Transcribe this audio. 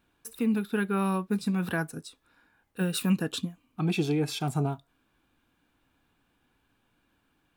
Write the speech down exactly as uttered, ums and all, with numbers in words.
jest film, do którego będziemy wracać yy, świątecznie. A myślisz, że jest szansa na